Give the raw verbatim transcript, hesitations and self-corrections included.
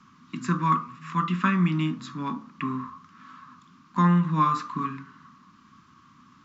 It's about forty-five minutes' walk to Kong Hwa School.